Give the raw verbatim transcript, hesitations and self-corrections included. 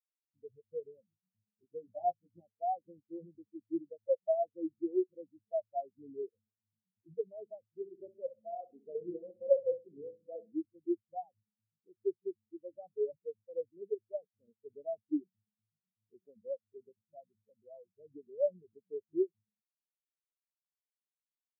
de referendo. Os embates na casa em torno do futuro da Copasa e de outras estatais mineiras. Os demais ativos ofertados à União para abatimento da dívida do Estado, com perspectivas abertas para as negociações federativas. Eu converso com o deputado estadual Zé Guilherme, do P T,